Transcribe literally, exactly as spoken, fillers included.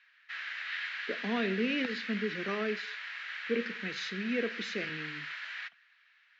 De einleazers fan dizze reis wurket my swier op 'e senuwen.